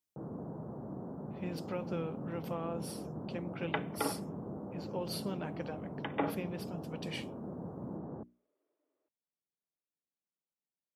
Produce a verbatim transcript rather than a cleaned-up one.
His brother Ravaz Kemkrelidze is also an academic, a famous mathematician.